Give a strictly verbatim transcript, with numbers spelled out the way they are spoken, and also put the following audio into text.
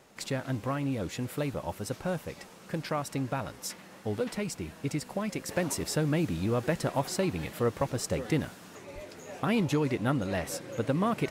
Texture and briny ocean flavor offers a perfect, contrasting balance. Although tasty, it is quite expensive, so maybe you are better off saving it for a proper steak dinner. I enjoyed it nonetheless, but the market